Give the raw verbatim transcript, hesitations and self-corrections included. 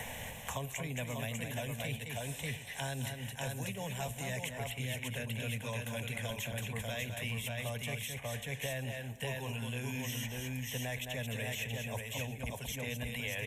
country, never mind the county. The county. And, and, and if we don't have the expertise within Donegal County Council to provide these projects, projects then, then we're going to lose the next generation of young people staying in the area.